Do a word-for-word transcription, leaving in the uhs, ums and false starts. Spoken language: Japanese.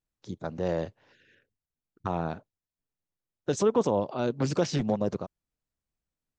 聞いたんで、はい。でそれこそ、あ、難しい問題とか